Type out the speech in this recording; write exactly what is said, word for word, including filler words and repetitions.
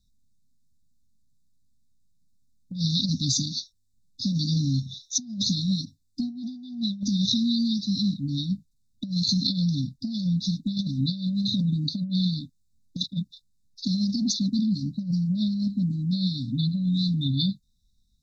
หนีออกไปซะแค่นั้นเลยส่วนเขาอ่ะก็ไม่ได้นิ่งนอนใจแค่ว่าไล่เขาออกนะตัวเขาเองอ่ะก็ยังพักไปถามแม่ว่าคนดูที่แม่เขาก็พักไปถามคนดูแม่ว่าคนดูแม่มีห้องว่างไหม